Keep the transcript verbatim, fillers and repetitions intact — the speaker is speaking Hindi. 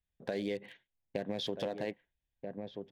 बताइए। यार मैं सोच रहा था एक यार मैं सोच